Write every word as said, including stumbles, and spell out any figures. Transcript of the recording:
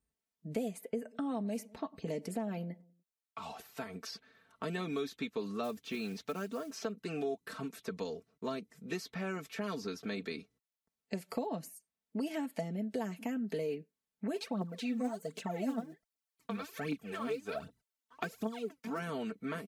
This is our most popular design. Oh, thanks. I know most people love jeans, but I'd like something more comfortable, like this pair of trousers, maybe. Of course. We have them in black and blue. Which one would you rather try on? I'm afraid neither. I find brown matches